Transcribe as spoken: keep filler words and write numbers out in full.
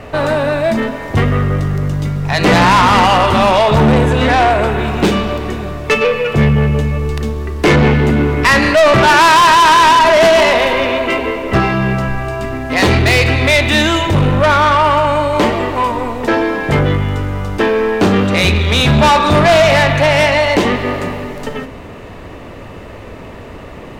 And I'll always love you. And nobody can make me do wrong. Take me for granted.